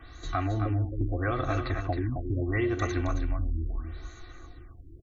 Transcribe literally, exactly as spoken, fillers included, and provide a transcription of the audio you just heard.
amb un valor superior al que estableix la Llei de Patrimoni.